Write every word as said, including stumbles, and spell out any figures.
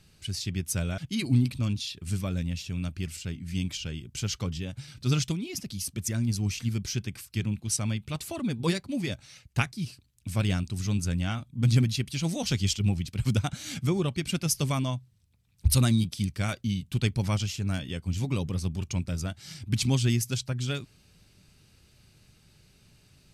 przez siebie cele i uniknąć wywalenia się na pierwszej, większej przeszkodzie. To zresztą nie jest taki specjalnie złośliwy przytyk w kierunku samej platformy, bo jak mówię, takich wariantów rządzenia, będziemy dzisiaj przecież o Włoszech jeszcze mówić, prawda? W Europie przetestowano co najmniej kilka i tutaj poważę się na jakąś w ogóle obrazoburczą tezę. Być może jest też tak, że